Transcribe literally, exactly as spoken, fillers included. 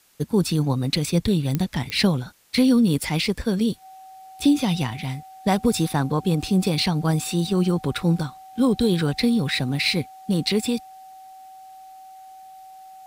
顾及我们这些队员的感受了，只有你才是特例。惊吓哑然，来不及反驳，便听见上官熙悠悠补充道：陆队若真有什么事，你直接